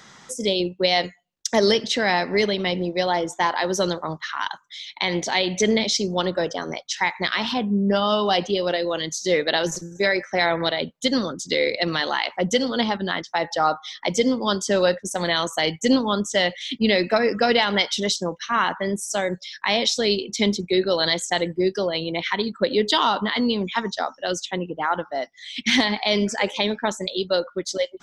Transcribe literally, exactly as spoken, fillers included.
where a lecturer really made me realize that I was on the wrong path and I didn't actually want to go down that track. Now, I had no idea what I wanted to do, but I was very clear on what I didn't want to do in my life. I didn't want to have a nine to five job. I didn't want to work for someone else. I didn't want to, you know, go, go down that traditional path. And so I actually turned to Google and I started Googling, you know, how do you quit your job? Now, I didn't even have a job, but I was trying to get out of it. And I came across an ebook which led me